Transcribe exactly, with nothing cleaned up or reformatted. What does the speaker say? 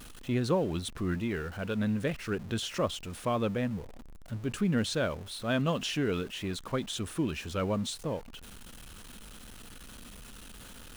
She has always, poor dear, had an inveterate distrust of Father Benwell, and between ourselves, I am not sure that she is quite so foolish as I once thought.